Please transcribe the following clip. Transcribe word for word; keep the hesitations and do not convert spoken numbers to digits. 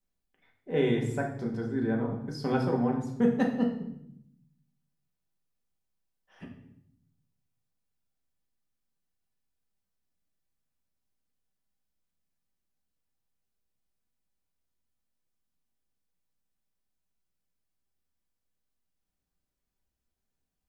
Eh, exacto, entonces diría, no, pues son las hormonas.